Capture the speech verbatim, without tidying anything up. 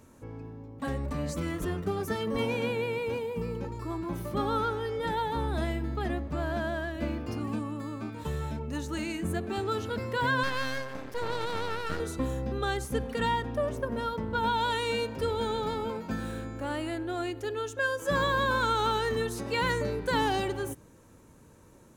A tristeza pousa em mim como folha em parapeito, desliza pelos recantos mais secretos do meu peito. Cai a noite nos meus olhos que entardecem.